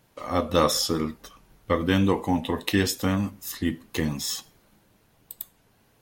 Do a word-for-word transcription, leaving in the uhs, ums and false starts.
a Dasselt, perdendo contro Kirsten Flipkens.